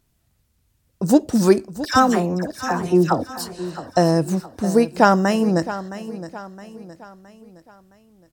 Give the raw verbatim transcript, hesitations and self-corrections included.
Vous pouvez vous quand même faire des ventes. Euh, vous pouvez quand même